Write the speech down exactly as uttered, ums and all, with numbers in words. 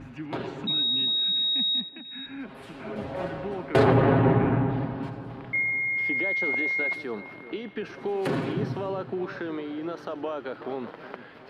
Издеваешься над ней. Фигачат здесь на всем. И пешком, и с волокушами, и на собаках. Вон